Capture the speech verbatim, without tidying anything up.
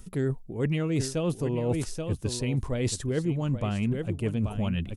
ordinarily sells the loaf at the same price to everyone buying a given quantity.